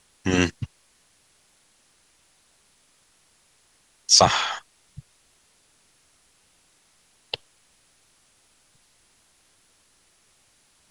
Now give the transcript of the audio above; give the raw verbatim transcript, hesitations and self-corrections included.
مم. صح.